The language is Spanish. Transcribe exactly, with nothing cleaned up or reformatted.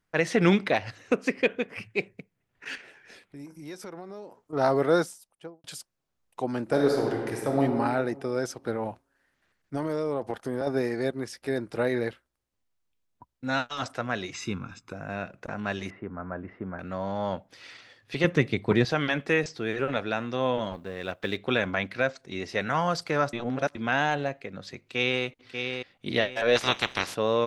parece nunca. O sea, que... y, y eso, hermano, la verdad he escuchado muchos comentarios sobre que está muy mal y todo eso, pero no me he dado la oportunidad de ver ni siquiera en tráiler. No, está malísima, está, está malísima, malísima. No, fíjate que curiosamente estuvieron hablando de la película de Minecraft y decían, no, es que va a ser muy mala, que no sé qué, qué. Y ya ves lo que pasó